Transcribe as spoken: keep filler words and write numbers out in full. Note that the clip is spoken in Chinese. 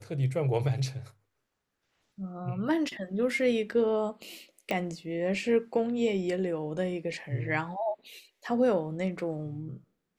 特地转过曼城。嗯，嗯曼城就是一个感觉是工业遗留的一个城市，嗯然后它会有那种